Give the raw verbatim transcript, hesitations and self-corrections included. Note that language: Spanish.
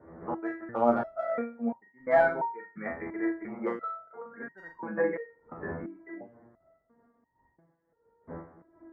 no sé, toda la como que tiene algo que me hace creer que yo te recomendaría, no sé si